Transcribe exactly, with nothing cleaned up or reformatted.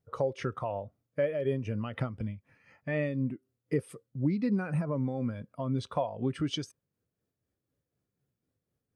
culture call at, at Engine, my company. And if we did not have a moment on this call, which was just